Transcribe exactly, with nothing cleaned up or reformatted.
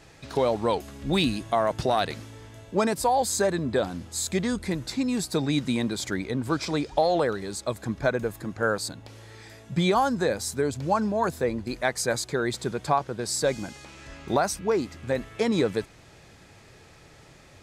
coil rope. We are applauding. When it's all said and done, Ski-Doo continues to lead the industry in virtually all areas of competitive comparison. Beyond this, there's one more thing the X S carries to the top of this segment: less weight than any of its